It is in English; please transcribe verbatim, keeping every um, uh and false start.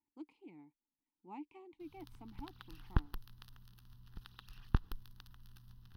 Look here. Why can't we get some help from her?